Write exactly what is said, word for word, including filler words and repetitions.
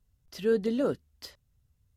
Trudelutt.